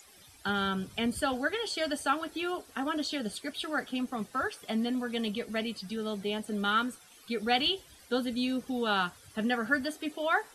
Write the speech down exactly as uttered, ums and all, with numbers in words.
Um, and so we're going to share the song with you. I want to share the scripture where it came from first, and then we're going to get ready to do a little dance. And moms, get ready. Those of you who uh, have never heard this before,